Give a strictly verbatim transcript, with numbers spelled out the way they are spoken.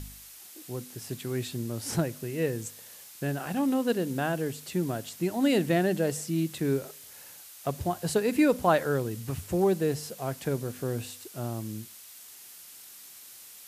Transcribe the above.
what the situation most likely is, then I don't know that it matters too much. The only advantage I see to apply, so if you apply early, before this October first um,